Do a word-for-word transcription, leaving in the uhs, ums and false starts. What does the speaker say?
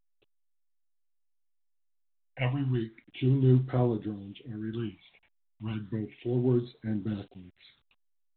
Every week, two new palindromes are released, read both forwards and backwards.